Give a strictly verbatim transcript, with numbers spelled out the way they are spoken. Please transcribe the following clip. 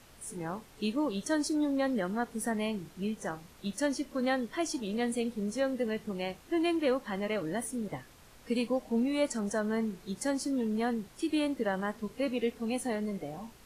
했으며 이후 이천십육 년 영화 부산행, 밀정, 이천십구 년 팔십이 년생 김주영 등을 통해 흥행 배우 반열에 올랐습니다. 그리고 공유의 정점은 이천십육 년 티비엔 드라마 도깨비를 통해서였는데요.